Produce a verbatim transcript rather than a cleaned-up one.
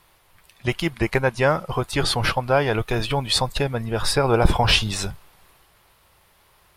L'équipe des Canadiens retire son chandail à l'occasion du centième anniversaire de la franchise.